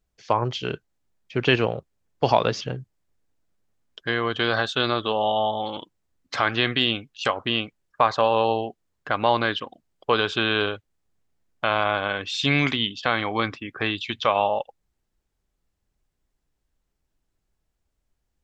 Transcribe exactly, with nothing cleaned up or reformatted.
防止就这种不好的人。所以我觉得还是那种常见病、小病、发烧、感冒那种，或者是呃心理上有问题，可以去找